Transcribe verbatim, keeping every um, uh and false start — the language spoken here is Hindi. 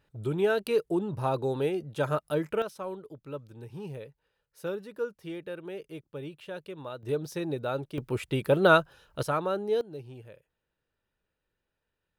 दुनिया के उन भागों में जहाँ अल्ट्रासाउंड उपलब्ध नहीं है, सर्जिकल थिएटर में एक परीक्षा के माध्यम से निदान की पुष्टि करना असामान्य नहीं है।